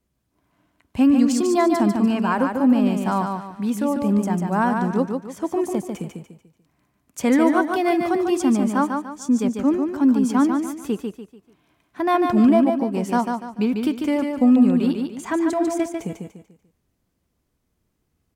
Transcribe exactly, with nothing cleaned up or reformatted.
백육십 년 전통의 마루코메에서 미소 된장과 누룩 소금 세트, 젤로 확 깨는 컨디션에서 신제품 컨디션 스틱, 하남 동래복국에서 밀키트 복요리 삼 종 세트,